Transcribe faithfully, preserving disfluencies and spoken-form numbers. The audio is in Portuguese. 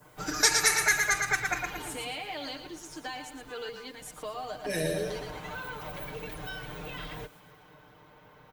Você, eu lembro de estudar isso na biologia na escola. É.